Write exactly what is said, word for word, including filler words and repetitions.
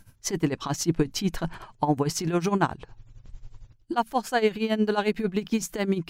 C'étaient les principaux titres. En voici le journal. La force aérienne de la République islamique